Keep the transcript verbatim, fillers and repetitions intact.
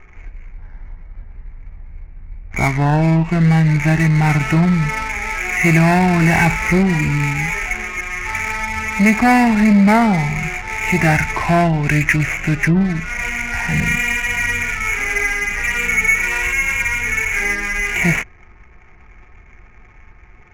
رواق منظر مردم هلال ابرویی، نگاه ما که در کار جستجو هنوز.